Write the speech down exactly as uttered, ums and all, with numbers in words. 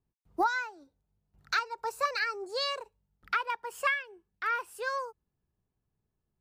Why? Ada pesan, anjir. Ada pesan. Asu.